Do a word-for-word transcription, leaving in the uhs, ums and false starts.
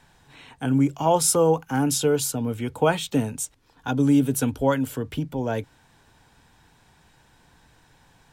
And we also answer some of your questions. I believe it's important for people like